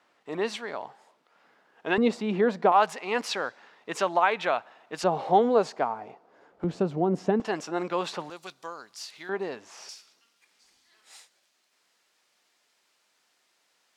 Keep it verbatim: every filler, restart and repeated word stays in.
in Israel. And then you see, here's God's answer. It's Elijah. It's a homeless guy who says one sentence and then goes to live with birds. Here it is.